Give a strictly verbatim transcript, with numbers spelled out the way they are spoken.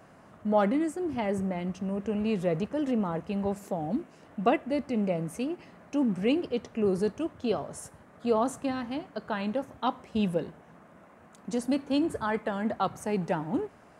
Modernism has meant not only radical remarking of form but the tendency to bring it closer to chaos. Chaos क्या है? A kind of upheaval जिसमें things are turned upside down